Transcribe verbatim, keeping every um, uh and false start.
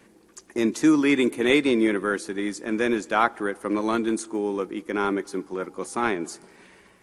in two leading Canadian universities, and then his doctorate from the London School of Economics and Political Science.